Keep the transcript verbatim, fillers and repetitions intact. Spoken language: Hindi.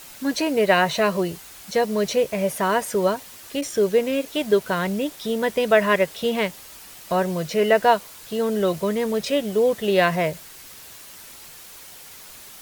मुझे निराशा हुई जब मुझे एहसास हुआ कि सूवेनिर की दुकान ने कीमतें बढ़ा रखी हैं और मुझे लगा कि उन लोगों ने मुझे लूट लिया है।